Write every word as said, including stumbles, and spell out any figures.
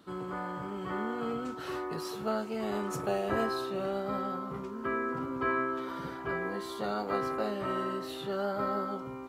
Mm, it's fucking special. I wish I was special.